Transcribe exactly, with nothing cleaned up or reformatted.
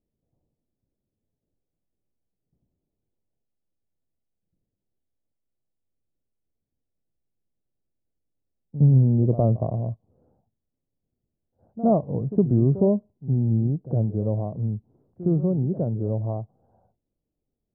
嗯，一个办法哈。那我就比如说你感觉的话，嗯，就是说你感觉的话，